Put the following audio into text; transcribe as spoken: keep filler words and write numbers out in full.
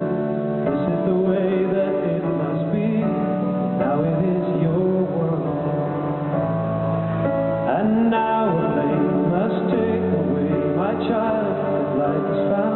This is the way that it must be. Now it is your world, and now a flame must take away my child. Light is found.